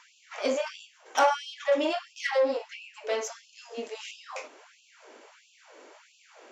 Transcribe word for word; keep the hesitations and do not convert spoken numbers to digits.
Is it uh the minimum calorie intake depends on the individual.